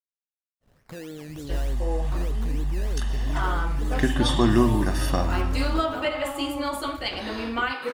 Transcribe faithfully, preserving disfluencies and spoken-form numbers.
Quel que soit l'homme ou la femme.